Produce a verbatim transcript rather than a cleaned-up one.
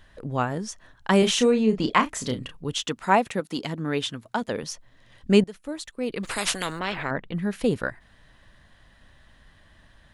was, I assure you, the accident which deprived her of the admiration of others made the first great impression on my heart in her favor.